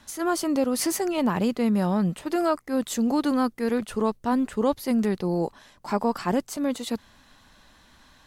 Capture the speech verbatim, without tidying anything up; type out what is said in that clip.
말씀하신 대로 스승의 날이 되면 초등학교, 중고등학교를 졸업한 졸업생들도 과거 가르침을 주셨